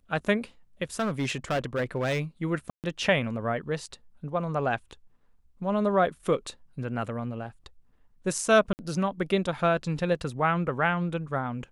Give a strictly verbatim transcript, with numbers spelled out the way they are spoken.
I think, if some of you should try to break away, you would find a chain on the right wrist, and one on the left, one on the right foot, and another on the left. This serpent does not begin to hurt until it has wound around and round.